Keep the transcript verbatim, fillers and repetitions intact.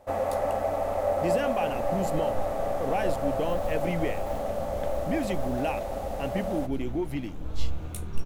December na cruise month, rice go down everywhere, music go loud and people go dey go village.